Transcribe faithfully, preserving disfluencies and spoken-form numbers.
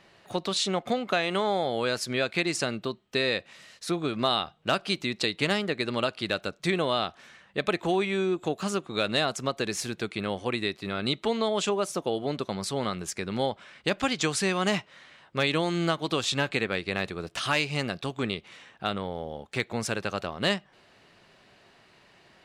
今年の今回のお休みはケリーさんにとってすごくまあラッキーって言っちゃいけないんだけどもラッキーだったっていうのは、やっぱりこういうこう家族がね集まったりする時のホリデーっていうのは、日本のお正月とかお盆とかもそうなんですけども、やっぱり女性はね、まあ、いろんなことをしなければいけないということで大変な、特にあの結婚された方はね。